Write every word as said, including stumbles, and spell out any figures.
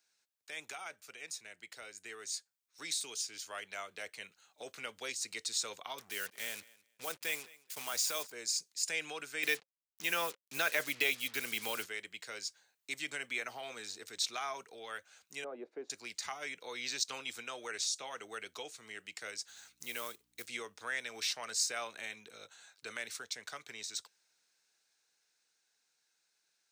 thank God for the internet, because there is resources right now that can open up ways to get yourself out there. And one thing for myself is staying motivated. You know, not every day you're going to be motivated, because if you're going to be at home, is if it's loud, or, you know, you're physically tired, or you just don't even know where to start or where to go from here, because, you know, if you're a brand and was trying to sell, and uh, the manufacturing companies is